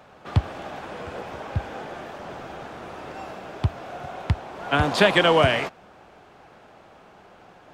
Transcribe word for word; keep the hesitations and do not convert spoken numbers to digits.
And taken away.